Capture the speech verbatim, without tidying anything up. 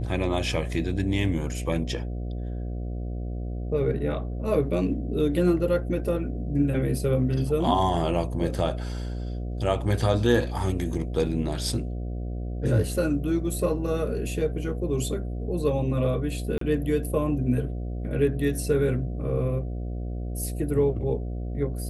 Her an her şarkıyı da dinleyemiyoruz bence. Tabii ya abi ben e, genelde rock metal dinlemeyi seven bir insanım. Aa, rock metal. Rock metalde hangi grupları dinlersin? Ya işte hani duygusalla şey yapacak olursak o zamanlar abi işte Radiohead falan dinlerim. Yani Radiohead severim. Ee, Skid Row yok